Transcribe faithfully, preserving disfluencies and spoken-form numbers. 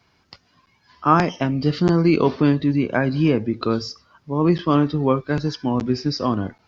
I am definitely open to the idea because I've always wanted to work as a small business owner.